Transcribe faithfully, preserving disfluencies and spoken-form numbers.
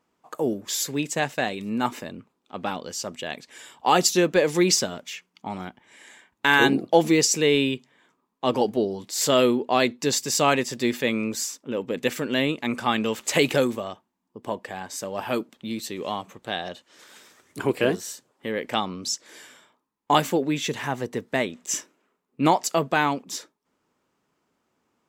all, sweet F A, nothing about this subject. I had to do a bit of research on it. And Ooh. obviously, I got bored. So I just decided to do things a little bit differently and kind of take over the podcast. So I hope you two are prepared. Okay. Here it comes. I thought we should have a debate. Not about